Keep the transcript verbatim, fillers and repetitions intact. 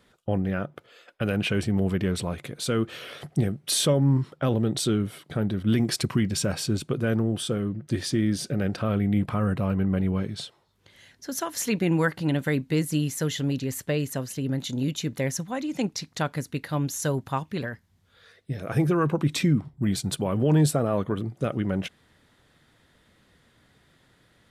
on the app, and then shows you more videos like it. So, you know, some elements of kind of links to predecessors, but then also this is an entirely new paradigm in many ways. So it's obviously been working in a very busy social media space. Obviously, you mentioned YouTube there. So why do you think TikTok has become so popular? Yeah, I think there are probably two reasons why. One is that algorithm that we mentioned.